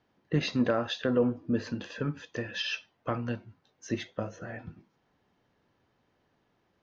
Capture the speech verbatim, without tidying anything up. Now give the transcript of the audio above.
In der bildlichen Darstellung müssen fünf der Spangen sichtbar sein.